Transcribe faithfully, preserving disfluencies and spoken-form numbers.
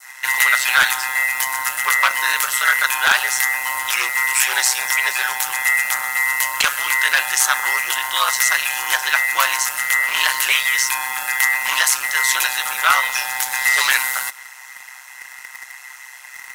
como nacionales, por parte de personas naturales y de instituciones sin fines de lucro, que apunten al desarrollo de todas esas líneas de las cuales ni las leyes ni las intenciones de privados fomentan.